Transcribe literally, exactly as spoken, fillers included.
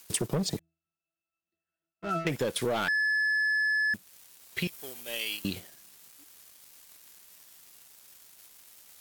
it's replacing it. I think that's right. People may